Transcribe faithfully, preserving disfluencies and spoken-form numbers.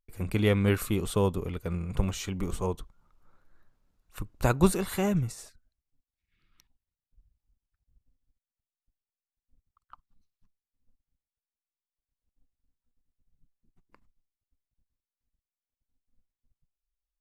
كان كيليان ميرفي قصاده، اللي كان توماس شيلبي قصاده في بتاع الجزء الخامس.